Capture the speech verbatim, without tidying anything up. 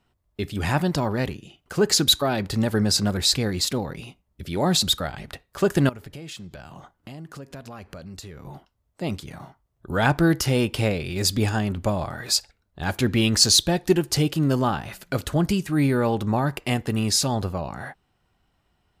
If you haven't already, click subscribe to never miss another scary story. If you are subscribed, click the notification bell, and click that like button too. Thank you. Rapper Tay K is behind bars after being suspected of taking the life of twenty-three-year-old Mark Anthony Saldivar.